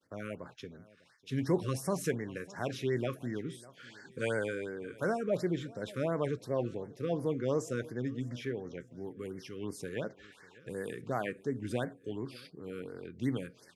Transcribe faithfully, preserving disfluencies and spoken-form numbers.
Fenerbahçe'nin. Şimdi çok hassas ya millet. Her şeye laf yiyoruz. Ee, Fenerbahçe Beşiktaş, Fenerbahçe Trabzon, Trabzon Galatasaray finali gibi bir şey olacak bu böyle bir şey olursa eğer. Ee, gayet de güzel olur. Ee, değil mi?